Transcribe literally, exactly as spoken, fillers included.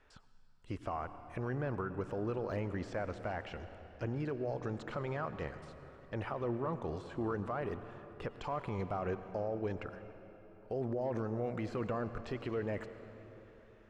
he thought, and remembered with a little angry satisfaction Anita Waldron's coming out dance, and how the Runkles, who were invited, kept talking about it all winter. Old Waldron won't be so darn particular next...